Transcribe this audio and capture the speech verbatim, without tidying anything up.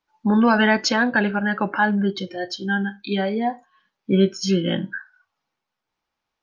Mundu aberatsean Kaliforniako Palm Beach eta Txinona ia-ia iritsi ziren.